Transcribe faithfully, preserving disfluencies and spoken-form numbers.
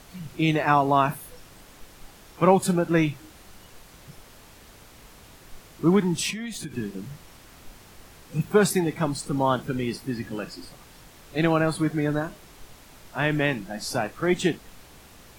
in our life. But ultimately, we wouldn't choose to do them. The first thing that comes to mind for me is physical exercise. Anyone else with me on that? Amen, they say. Preach it.